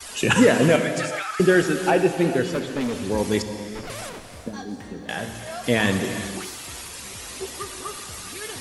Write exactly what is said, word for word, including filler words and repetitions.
Yeah, no, it's just, there's, a, I just think there's such a thing as worldly that. And